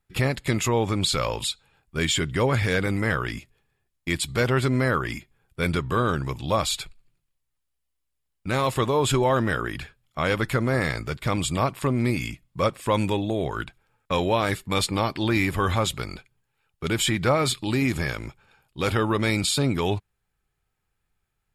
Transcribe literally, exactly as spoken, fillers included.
can't control themselves, they should go ahead and marry. It's better to marry than to burn with lust. Now for those who are married, I have a command that comes not from me, but from the Lord. A wife must not leave her husband. But if she does leave him, let her remain single